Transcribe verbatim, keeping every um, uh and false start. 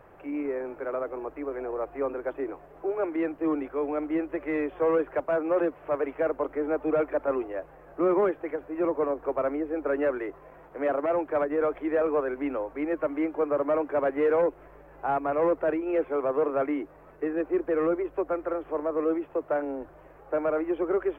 aquí en Peralada con motivo de inauguración del casino. Un ambiente único, un ambiente que solo es capaz no de fabricar porque es natural Cataluña. Luego este castillo lo conozco, para mí es entrañable. Me armaron caballero aquí de algo del vino. Vine también cuando armaron caballero a Manolo Tarín y a Salvador Dalí. Es decir, pero lo he visto tan transformado, lo he visto tan, tan maravilloso. Creo que es